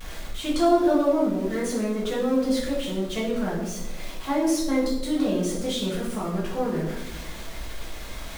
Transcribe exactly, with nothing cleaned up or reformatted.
She told Hello Woman, answering the general description of Jenny Price, having spent two days at the Schaefer farm at Horner.